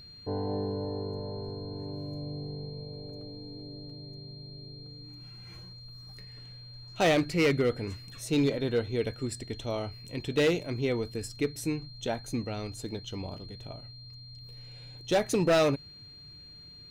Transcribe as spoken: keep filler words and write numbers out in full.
Hi, I'm Taya Gherkin, Senior Editor here at Acoustic Guitar, and today I'm here with this Gibson Jackson Browne signature model guitar. Jackson Browne